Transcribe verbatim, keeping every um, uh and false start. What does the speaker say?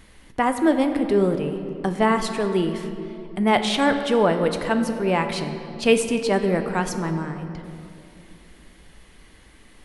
Spasm of incredulity, a vast relief, and that sharp joy which comes of reaction chased each other across my mind.